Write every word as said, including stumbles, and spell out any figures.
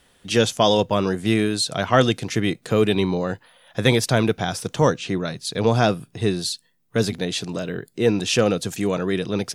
just follow up on reviews. I hardly contribute code anymore. I think it's time to pass the torch, he writes. And we'll have his resignation letter in the show notes if you want to read it. Linux